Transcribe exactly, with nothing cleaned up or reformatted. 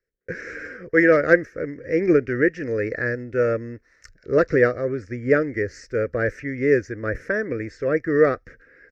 Well, you know, I'm from England originally, and um, luckily I, I was the youngest uh, by a few years in my family, so I grew up